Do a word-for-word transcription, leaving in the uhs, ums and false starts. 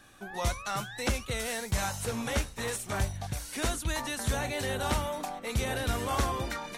What I'm thinking, got to make this right, 'cause we're just dragging it on and getting along.